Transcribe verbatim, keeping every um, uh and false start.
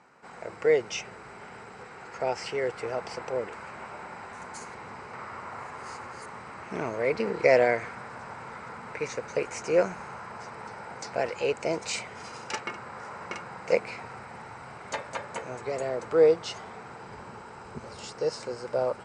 a bridge across here to help support it. Alrighty, we got our piece of plate steel. It's about an eighth inch thick. And we've got our bridge, which this was about